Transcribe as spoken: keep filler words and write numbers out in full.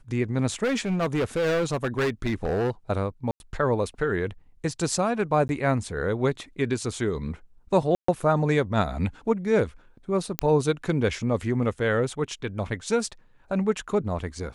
The administration of the affairs of a great people at a most perilous period is decided by the answer which, it is assumed, the whole family of man would give to a supposed condition of human affairs which did not exist and which could not exist.